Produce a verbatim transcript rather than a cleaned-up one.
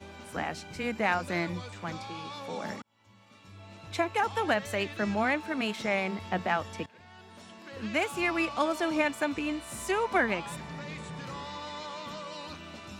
slash two thousand twenty-four. Check out the website for more information about ticketing. This year, we also have something super exciting.